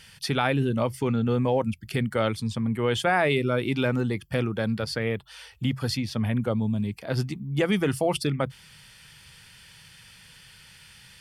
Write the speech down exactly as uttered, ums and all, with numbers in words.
til lejligheden opfundet noget med ordensbekendtgørelsen, som man gjorde i Sverige, eller et eller andet Lex Paludan, der sagde, at lige præcis som han gør, må man ikke. Altså, jeg vil vel forestille mig,